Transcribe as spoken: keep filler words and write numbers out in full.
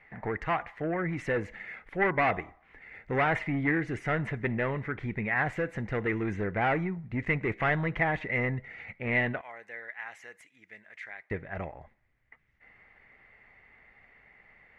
Gortat four, he says, for Bobby. The last few years, the Suns have been known for keeping assets until they lose their value. Do you think they finally cash in, and are their assets even attractive at all?